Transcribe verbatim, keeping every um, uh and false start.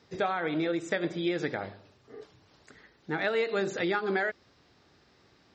diary nearly seventy years ago. Now, Eliot was a young American